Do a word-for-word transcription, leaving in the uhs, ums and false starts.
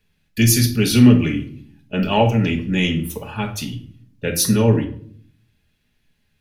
This is presumably an alternate name for Hatti, that's Snorri.